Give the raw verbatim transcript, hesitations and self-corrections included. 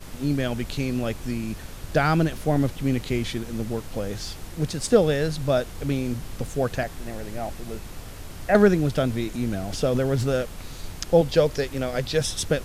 email became like the dominant form of communication in the workplace, which it still is, but I mean, before text and everything else, it was everything was done via email. So there was the old joke that, you know, I just spent